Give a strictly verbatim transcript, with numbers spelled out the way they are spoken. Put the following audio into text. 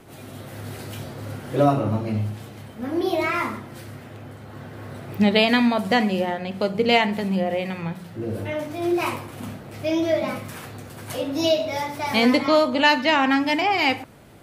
పిలవరా మమ్మీని మమ్మీరా రేణమ్మ వద్దంది కదా నీకు వద్దులే అంటుంది కదా రేణమ్మ ఎందుకు గులాబ్ జామ్ అనగానే